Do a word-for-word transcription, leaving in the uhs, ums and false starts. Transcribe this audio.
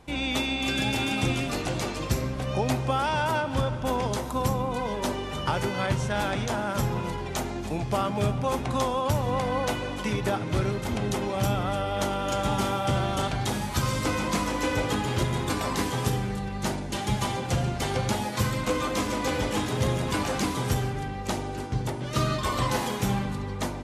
Umpama pokok, aduhai sayang, umpama pokok tidak berbuah.